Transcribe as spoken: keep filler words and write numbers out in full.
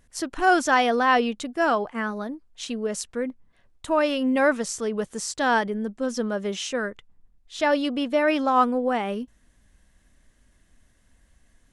"Suppose I allow you to go, Alan," she whispered, toying nervously with the stud in the bosom of his shirt. "Shall you be very long away?"